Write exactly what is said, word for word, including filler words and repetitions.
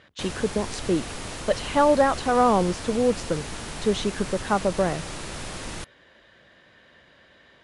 She could not speak, but held out her arms towards them till she could recover breath.